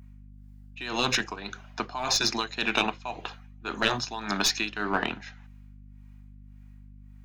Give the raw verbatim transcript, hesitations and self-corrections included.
Geologically, the pass is located on a fault that runs along the Mosquito Range.